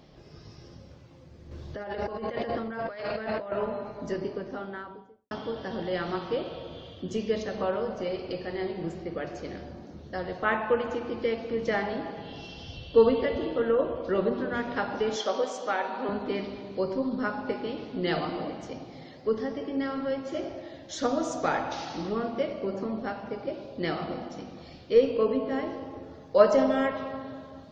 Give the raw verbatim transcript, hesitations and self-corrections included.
তাহলে কবিতাটা তোমরা কয়েকবার পড়ো, যদি কোথাও না বুঝে থাকো তাহলে আমাকে জিজ্ঞাসা করো যে এখানে আমি বুঝতে পারছি না। তাহলে পাঠ পরিচিতিটা একটু জানি। কবিতাটি হলো রবীন্দ্রনাথ ঠাকুরের সহজ পাঠ গ্রন্থের প্রথম ভাগ থেকে নেওয়া হয়েছে। কোথা থেকে নেওয়া হয়েছে? সহজ পাঠ গ্রন্থের প্রথম ভাগ থেকে নেওয়া হয়েছে। এই কবিতায় অজানার